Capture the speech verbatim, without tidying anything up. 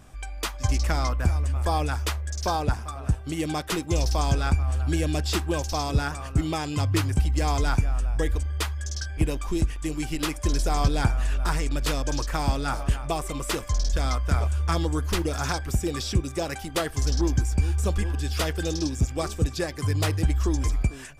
Just get called out, fall out, fall out. Me and my clique, we don't fall out. Me and my chick, we don't fall out. We minding our business, keep y'all out. Break up, get up quick, then we hit licks till it's all out. I hate my job, I'ma call out. Boss of myself, child out. I'm a recruiter, a high percentage shooters. Gotta keep rifles and Rugers. Some people just trifling and losers. Watch for the jackers at night, they be cruising.